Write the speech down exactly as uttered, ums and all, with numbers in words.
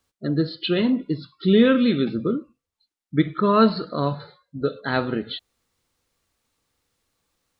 and this trend is clearly visible because of the average.